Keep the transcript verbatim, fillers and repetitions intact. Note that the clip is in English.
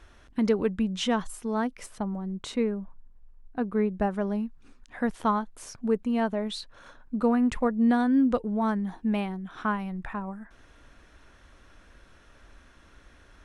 And it would be just like someone, too, agreed Beverly, her thoughts, with the others, going toward none but one man high in power.